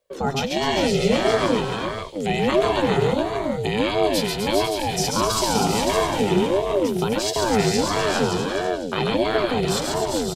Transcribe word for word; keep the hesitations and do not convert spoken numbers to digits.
Funny story. I don't know.